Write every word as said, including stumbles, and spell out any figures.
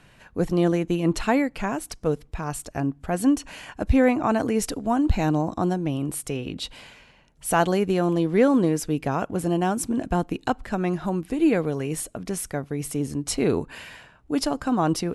with nearly the entire cast, both past and present, appearing on at least one panel on the main stage. Sadly, the only real news we got was an announcement about the upcoming home video release of Discovery Season two, which I'll come on to